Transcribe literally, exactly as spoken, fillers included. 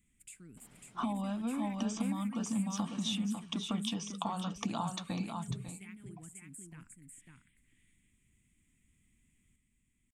However, this amount was insufficient to purchase all of the artwork.